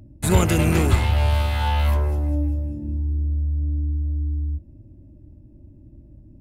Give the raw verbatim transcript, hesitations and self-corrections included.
besoin de nous.